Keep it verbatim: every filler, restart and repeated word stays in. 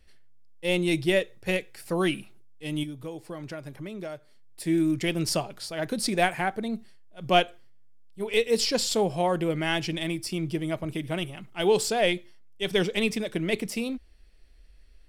and you get pick three, and you go from Jonathan Kuminga to Jalen Suggs. Like, I could see that happening, but you know, it, it's just so hard to imagine any team giving up on Cade Cunningham. I will say, if there's any team that could make a team,